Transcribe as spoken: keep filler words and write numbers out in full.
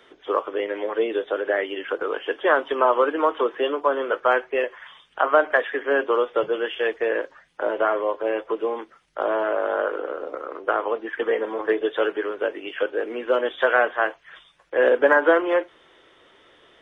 سوراخ بین مهره ای دو سال درگیری شده باشه. توی همچین مواردی ما توصیه میکنیم به فرد که اول تشخیص درست داده بشه که در واقع کدوم در واقع دیسک بین مهره ای دچار بیرون زدگی شده، میزانش چقدر هست. به نظر میاد